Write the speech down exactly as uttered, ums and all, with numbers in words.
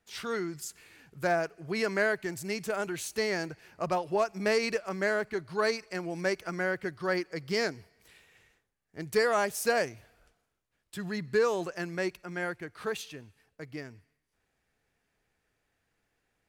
truths that we Americans need to understand about what made America great and will make America great again. And dare I say, to rebuild and make America Christian again.